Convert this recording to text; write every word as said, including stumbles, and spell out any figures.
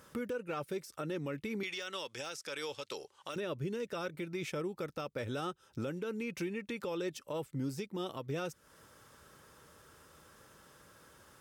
computer graphics અને મલ્ટીમીડિયાનો અભ્યાસ કર્યો હતો અને અભિનય કારકિર્દી શરૂ કરતા પહેલા લંડનની ટ્રિનિટી કોલેજ ઓફ મ્યુઝિકમાં અભ્યાસ